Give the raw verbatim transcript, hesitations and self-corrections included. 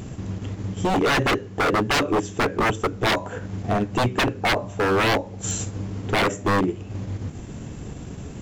He added that the dog is fed roasted pork and taken out for walks twice daily.